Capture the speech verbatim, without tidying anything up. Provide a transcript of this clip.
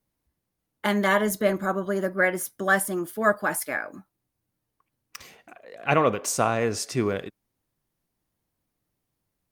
And that has been probably the greatest blessing for Questco. I don't know that size to it.